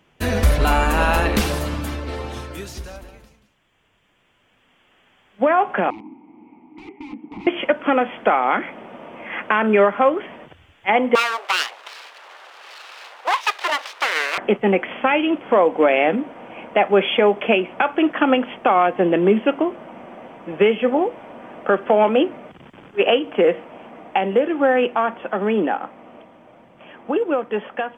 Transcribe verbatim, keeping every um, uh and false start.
Welcome. Wish Upon a Star. I'm your host, and Wish Upon a Star is an exciting program that will showcase up-and-coming stars in the musical, visual, performing, creative, and literary arts arena. We will discuss